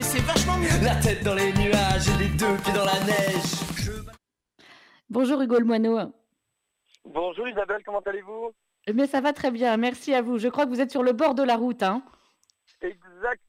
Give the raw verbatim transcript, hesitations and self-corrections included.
C'est vachement mieux. La tête dans les nuages et les deux pieds dans la neige. Je... Bonjour Hugo Le Moineau. Bonjour Isabelle, comment allez-vous? Mais ça va très bien, merci à vous. Je crois que vous êtes sur le bord de la route, hein? Exactement.